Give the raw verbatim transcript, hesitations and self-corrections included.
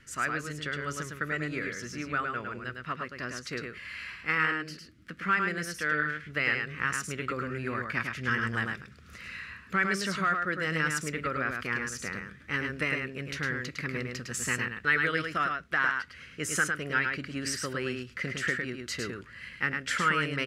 So I was in journalism for many years, as you well know, and the public does too. And the Prime Minister then asked me to go to New York after nine eleven. Prime Minister Harper then asked me to go to Afghanistan, and then in turn to come into the Senate. And I really thought that is something I could usefully contribute to and try and make